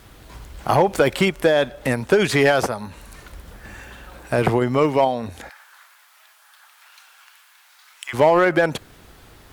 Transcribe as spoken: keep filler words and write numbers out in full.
I hope they keep that enthusiasm as we move on. You've already been